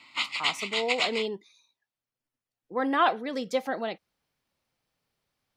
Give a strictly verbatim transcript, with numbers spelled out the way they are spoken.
possible. I mean, we're not really different when it